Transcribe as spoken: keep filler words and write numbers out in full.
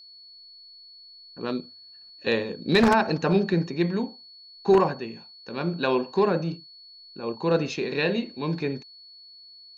تمام. آه، منها انت ممكن تجيب له كوره هديه. تمام. لو الكوره دي لو الكوره دي شيء غالي، ممكن